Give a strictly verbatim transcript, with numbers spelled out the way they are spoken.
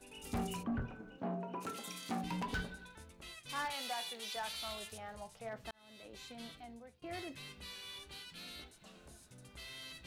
Hi, I'm Doctor DiGiacomo with the Animal Care Foundation, and we're here to